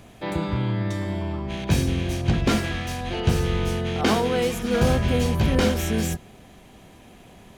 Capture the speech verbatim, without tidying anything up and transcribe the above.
Always looking through suspense.